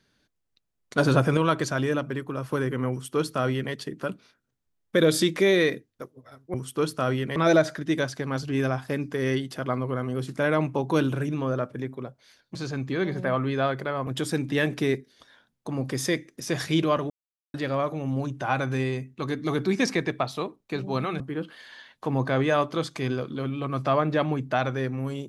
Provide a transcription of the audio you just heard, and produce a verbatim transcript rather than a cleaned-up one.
La sensación de la que salí de la película fue de que me gustó, estaba bien hecha y tal. Pero sí que me gustó, estaba bien hecha. Una de las críticas que más vi de la gente y charlando con amigos y tal era un poco el ritmo de la película. En ese sentido de que se te había Mm, olvidado que era, muchos sentían que como que ese, ese giro argumental llegaba como muy tarde. Lo que, lo que tú dices que te pasó, que es bueno en mm. Espiros, como que había otros que lo, lo- lo notaban ya muy tarde, muy